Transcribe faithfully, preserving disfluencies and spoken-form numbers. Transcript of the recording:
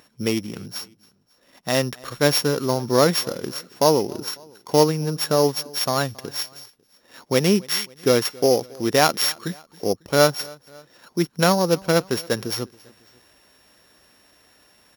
mediums, and Professor Lombroso's followers calling themselves scientists, when each goes forth without scrip or purse, with no other purpose than to support